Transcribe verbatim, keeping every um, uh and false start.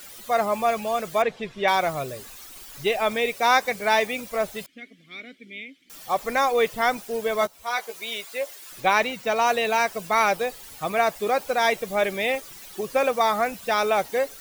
पर हमर मन बड़ खिसिया रहल है जे अमेरिका के ड्राइविंग प्रशिक्षक भारत में अपना ओहिठाम कुव्यवस्था के बीच गाड़ी चला लेला के बाद हमरा तुरंत रात भर में कुशल वाहन चालक